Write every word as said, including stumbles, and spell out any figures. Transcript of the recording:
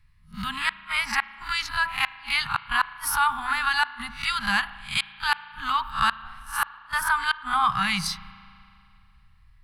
दुनिया में जानबूझ क कैल अपराध सँ होमे वाला मृत्यु दर एक लाख लोग पर सात दशमलव नौ अछि।